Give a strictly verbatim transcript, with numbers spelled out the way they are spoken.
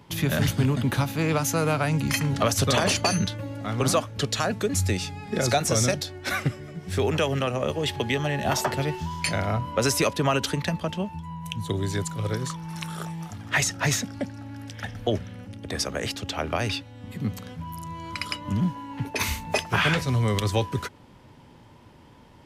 vier, fünf Minuten Kaffeewasser da reingießen. Aber es ist total spannend. Einmal? Und es ist auch total günstig. Ja, das ganze super, Set. Ne? Für unter hundert Euro. Ich probiere mal den ersten Kaffee. Ja. Was ist die optimale Trinktemperatur? So wie sie jetzt gerade ist. Heiß, heiß. Oh, der ist aber echt total weich. Eben. Mhm. Wir können jetzt noch mal über das Wort bekommen.